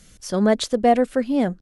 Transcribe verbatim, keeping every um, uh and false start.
So much the better for him.